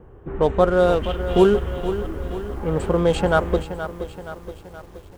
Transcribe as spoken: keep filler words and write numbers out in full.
proper full full information आपको